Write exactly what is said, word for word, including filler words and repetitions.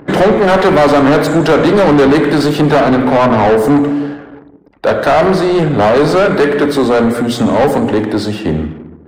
getrunken hatte, war sein Herz guter Dinge und er legte sich hinter einen Kornhaufen. Da kam sie leise, deckte zu seinen Füßen auf und legte sich hin.